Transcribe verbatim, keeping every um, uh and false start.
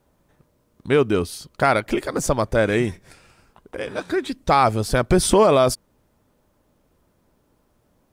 Meu Deus. Cara, clica nessa matéria aí. É inacreditável, assim. A pessoa, ela...